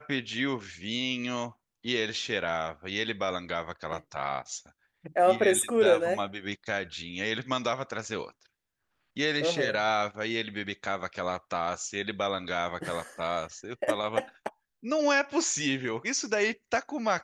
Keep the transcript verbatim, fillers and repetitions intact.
pedia o vinho e ele cheirava, e ele balangava aquela taça, É e uma ele frescura, dava né? uma bibicadinha, e ele mandava trazer outra. E ele Aham. cheirava, e ele bibicava aquela taça, e ele balangava aquela taça. Eu falava, não é possível, isso daí tá com uma